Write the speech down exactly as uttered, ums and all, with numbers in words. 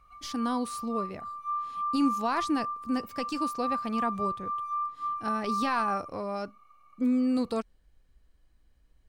на условиях. Им важно, в каких условиях они работают. Я, ну, тоже